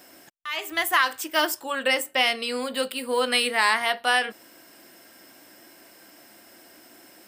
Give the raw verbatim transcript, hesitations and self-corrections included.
guys मैं साक्षी का school dress पहनी हूँ जो कि हो नहीं रहा है, पर